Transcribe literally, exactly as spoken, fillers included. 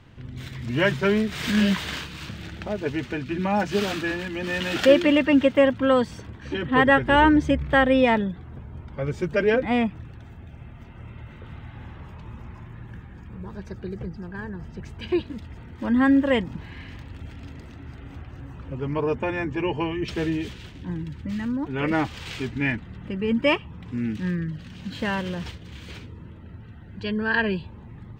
Biyag kami. Mm. Hada pipil-pil mahasir ande menene. Te Philippine Kitter Plus. Hada kam sita riyal. Hada sita riyal? Eh. Bakit sa Philippines magkano? sixteen. one hundred. هذا مرة ثانية أنت روحوا اشتري ننمو لنا اثنين تبي أنت؟ امم إن شاء الله جنواري